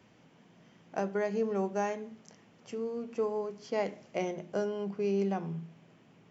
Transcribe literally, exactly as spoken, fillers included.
Abraham Logan Chew Joo Chiat and Ng Quee Lam